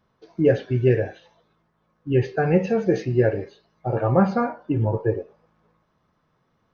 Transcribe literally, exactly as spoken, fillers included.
y aspilleras, y están hechas de sillares, argamasa y mortero.